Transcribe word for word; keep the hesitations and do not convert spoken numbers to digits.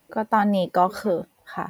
ก็ตอนนี้ก็คือค่ะ